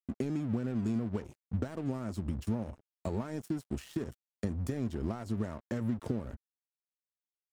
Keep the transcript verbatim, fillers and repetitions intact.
Emmy winner Lena Waithe. Battle lines will be drawn, alliances will shift, and danger lies around every corner.